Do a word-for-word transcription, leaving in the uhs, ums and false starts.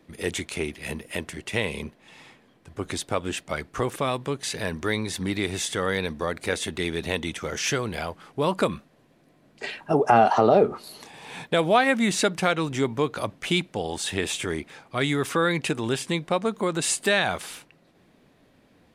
educate and entertain. The book is published by Profile Books and brings media historian and broadcaster David Hendy to our show now. Welcome. Oh, uh, hello. Now, why have you subtitled your book A People's History? Are you referring to the listening public or the staff?